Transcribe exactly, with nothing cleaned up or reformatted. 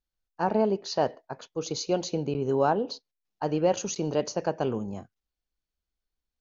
Ha realitzat exposicions individuals a diversos indrets de Catalunya.